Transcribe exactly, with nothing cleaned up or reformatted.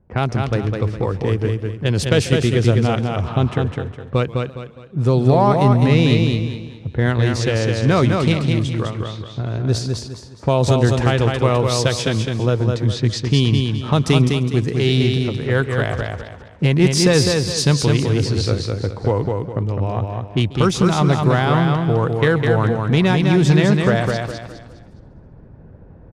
contemplated before, David, and especially because I'm not a hunter. But the law in Maine apparently says, no, you can't use drones. Uh, this, this falls under Title twelve, Section eleven two sixteen, hunting with aid of aircraft. And it says simply, and this is a, a quote from the law, a person on the ground or airborne may not use an aircraft